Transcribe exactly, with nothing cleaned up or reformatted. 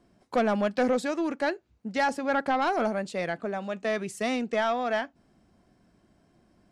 Con la muerte de Rocío Dúrcal, ya se hubiera acabado la ranchera. Con la muerte de Vicente ahora,